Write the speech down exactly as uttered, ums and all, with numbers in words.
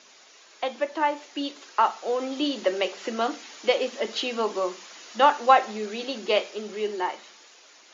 Advertised speeds are only the maximum that is achievable, not what you really get in real life.